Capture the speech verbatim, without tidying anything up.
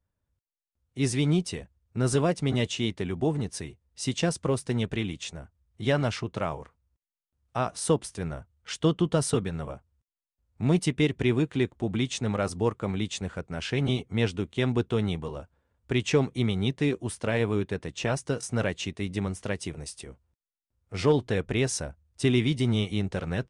Извините, называть меня чьей-то любовницей сейчас просто неприлично. Я ношу траур. А, собственно, что тут особенного? Мы теперь привыкли к публичным разборкам личных отношений между кем бы то ни было, причем именитые устраивают это часто с нарочитой демонстративностью. Желтая пресса, телевидение и интернет